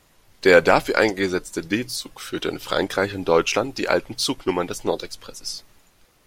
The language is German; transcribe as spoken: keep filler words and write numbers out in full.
Der dafür eingesetzte D-Zug führte in Frankreich und Deutschland die alten Zugnummern des Nordexpresses.